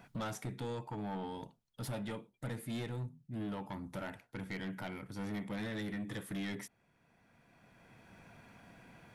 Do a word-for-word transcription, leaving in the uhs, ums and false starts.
Más que todo como, o sea, yo prefiero lo contrario, prefiero el calor. O sea, si me pueden elegir entre frío y